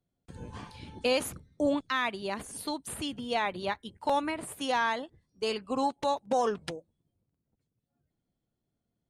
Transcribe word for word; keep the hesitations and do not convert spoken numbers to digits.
Es un área subsidiaria y comercial del Grupo Volvo.